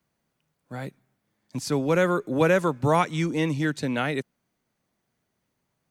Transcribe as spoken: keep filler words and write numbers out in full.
right? And so whatever whatever brought you in here tonight, if